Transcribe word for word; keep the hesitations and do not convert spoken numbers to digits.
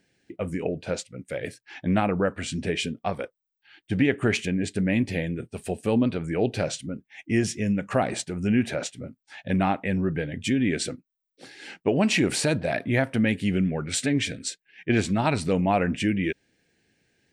of the Old Testament faith and not a representation of it. To be a Christian is to maintain that the fulfillment of the Old Testament is in the Christ of the New Testament and not in Rabbinic Judaism. But once you have said that, you have to make even more distinctions. It is not as though modern Judaism